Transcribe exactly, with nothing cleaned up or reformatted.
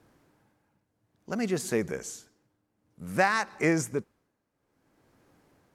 Let me just say this. That is the